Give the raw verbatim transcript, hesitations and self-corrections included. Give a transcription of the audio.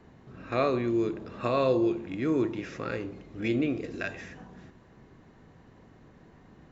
how you would how would you define winning at life?